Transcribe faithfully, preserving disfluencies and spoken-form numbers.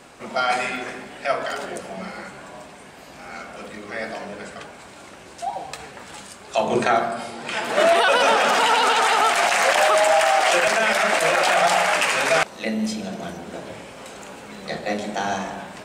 คุณป้าที่ให้โอกาสผมมาเปิดคิวให้ตอนนี้นะครับขอบคุณครับเล่นชิงรางวัลอยากได้กีตาร์